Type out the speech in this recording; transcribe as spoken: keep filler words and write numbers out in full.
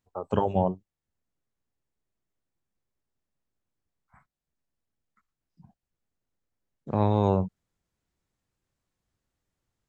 تروما ولا؟ اه.